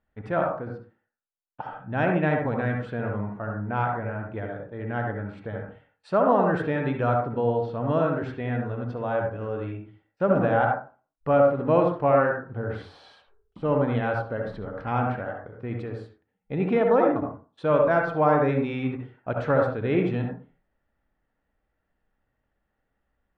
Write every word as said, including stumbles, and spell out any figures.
I can tell, because ninety-nine point nine percent of them are not going to get it. They're not going to understand. Some will understand deductibles. Some will understand limits of liability. Some of that. But for the most part, there's so many aspects to a contract that they just, and you can't blame them. So that's why they need a trusted agent.